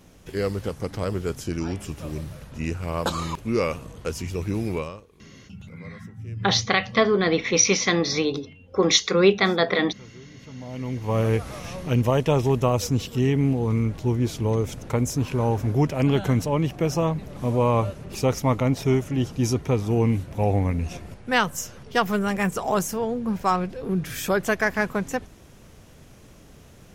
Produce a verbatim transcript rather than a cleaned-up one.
Eher mit der Partei, mit der C D U zu tun. Die haben früher, als ich noch jung war... Es tracta d'un edifici senzill, construït en la transició. Weil ein weiter so darf es nicht geben und so wie es läuft, kann es nicht laufen. Gut, andere können es auch nicht besser, aber ich sag's mal ganz höflich, diese Person brauchen wir nicht. Merz, ja, von seinen ganzen Ausführungen war und Scholz hat gar kein Konzept.